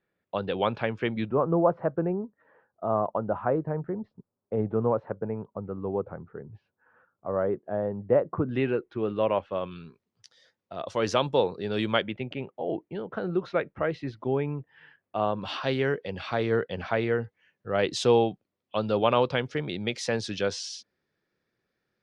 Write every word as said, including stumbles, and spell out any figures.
on that one time frame. You do not know what's happening uh, on the higher time frames, and you don't know what's happening on the lower time frames. All right, and that could lead to a lot of um, uh, for example, you know, you might be thinking, oh, you know, kind of looks like price is going um higher and higher and higher, right? So on the one hour time frame, it makes sense to just